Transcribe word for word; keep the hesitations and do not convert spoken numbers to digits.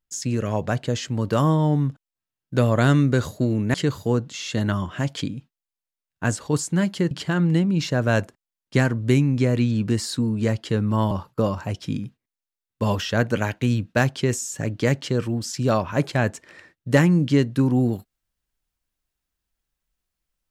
سیرابکش مدام، دارم به خونک خود شناهکی. از حسنک کم نمی شود گر بنگری به سویک ماه گاهکی. باشد رقیبک سگک روسیاهکت، دنگ دروغ